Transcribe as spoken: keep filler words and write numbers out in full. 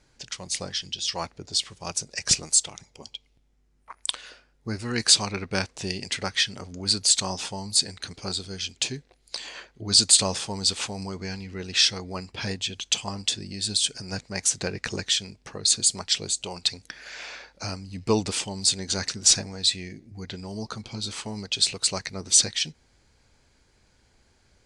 the translation just right, but this provides an excellent starting point. We're very excited about the introduction of wizard style forms in Composer version two. Wizard style form is a form where we only really show one page at a time to the users, and that makes the data collection process much less daunting. Um, you build the forms in exactly the same way as you would a normal Composer form. It just looks like another section.